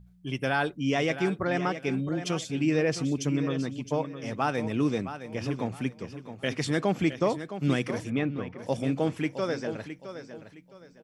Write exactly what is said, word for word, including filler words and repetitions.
Literal, y hay aquí un problema que muchos líderes y muchos miembros de un equipo evaden, eluden, que es el conflicto. Pero es que si no hay conflicto, no hay crecimiento. Ojo, un conflicto desde el respeto.